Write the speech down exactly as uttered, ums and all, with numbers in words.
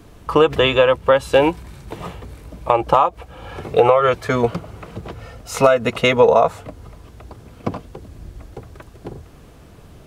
clip that you gotta press in on top in order to slide the cable off.